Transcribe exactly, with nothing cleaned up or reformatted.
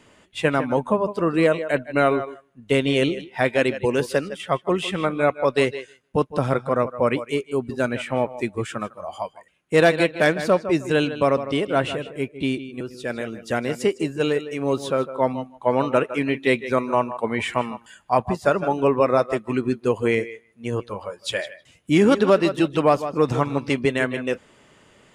সেনা মুখপাত্র rear admiral Daniel Hagari বলেছেন, সকল সেনা নিরাপদে প্রত্যাহার করার পরই এই অভিযানের সমাপ্তি ঘোষণা করা হবে। এর আগে টাইমস অফ ইসরায়েল বরাত দিয়ে রাশিয়ার একটি নিউজ চ্যানেল জানিয়েছে, ইসরায়েলের ইমোজ কমান্ডার ইউনিটে একজন নন কমিশন অফিসার মঙ্গলবার রাতে গুলিবিদ্ধ হয়ে নিহত হয়েছে। ইহুদিবাদী যুদ্ধবাজ প্রধানমন্ত্রী বেনিয়ামিন